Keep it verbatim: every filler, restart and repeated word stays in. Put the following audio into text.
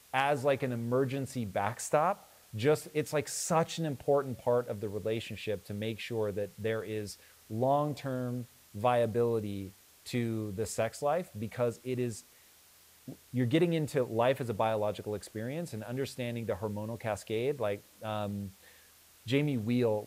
as like an emergency backstop. Just, it's like such an important part of the relationship to make sure that there is long-term viability to the sex life, because it is, you're getting into life as a biological experience and understanding the hormonal cascade. Like um, Jamie Wheal